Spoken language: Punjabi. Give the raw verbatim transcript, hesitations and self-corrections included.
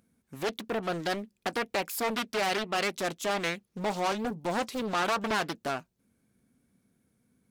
ਵਿੱਤ ਪ੍ਰਬੰਧਨ ਅਤੇ ਟੈਕਸਾਂ ਦੀ ਤਿਆਰੀ ਬਾਰੇ ਚਰਚਾ ਨੇ ਮਾਹੌਲ ਨੂੰ ਬਹੁਤ ਹੀ ਮਾੜਾ ਬਣਾ ਦਿੱਤਾ।